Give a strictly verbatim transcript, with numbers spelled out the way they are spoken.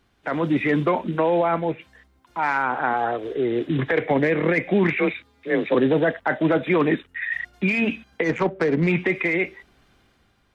Estamos diciendo no vamos a, a eh, interponer recursos eh, sobre esas acusaciones, y eso permite que